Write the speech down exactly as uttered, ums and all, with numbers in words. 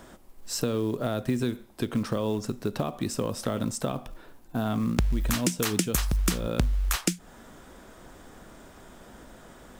So uh, these are the controls at the top. You saw start and stop. Um, we can also adjust the